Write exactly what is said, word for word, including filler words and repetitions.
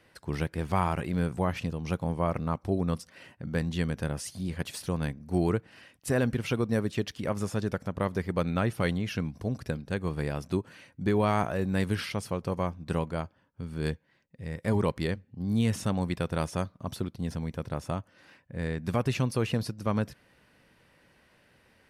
ku rzekę Var i my właśnie tą rzeką Var na północ będziemy teraz jechać w stronę gór. Celem pierwszego dnia wycieczki, a w zasadzie tak naprawdę chyba najfajniejszym punktem tego wyjazdu była najwyższa asfaltowa droga w Europie. Niesamowita trasa, absolutnie niesamowita trasa. dwa tysiące osiemset dwa metry.